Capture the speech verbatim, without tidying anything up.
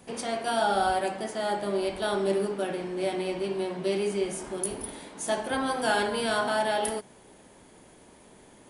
ఇచ్చాక రక్త శాతం ఎట్లా మెరుగుపడింది అనేది మేము బేరీజ్ చేసుకొని సక్రమంగా అన్ని ఆహారాలు